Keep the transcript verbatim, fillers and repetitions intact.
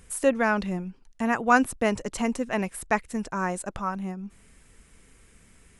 stood round him, and at once bent attentive and expectant eyes upon him.